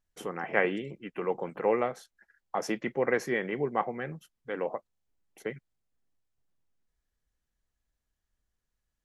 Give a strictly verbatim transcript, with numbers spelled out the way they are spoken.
personaje ahí y tú lo controlas, así tipo Resident Evil más o menos, de los, ¿sí?